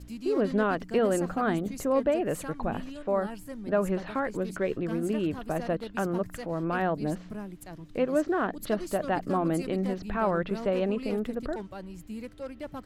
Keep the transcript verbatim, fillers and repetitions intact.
He was not ill-inclined to obey this request, for, though his heart was greatly relieved by such unlooked-for mildness, it was not just at that moment in his power to say anything to the purpose.